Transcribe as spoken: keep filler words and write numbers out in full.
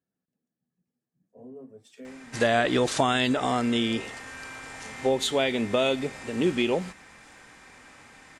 that you'll find on the Volkswagen Bug, the new Beetle.